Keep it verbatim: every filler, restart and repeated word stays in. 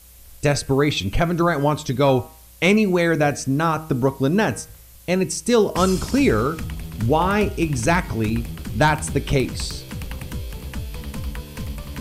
desperation. Kevin Durant wants to go anywhere that's not the Brooklyn Nets, and it's still unclear why exactly that's the case.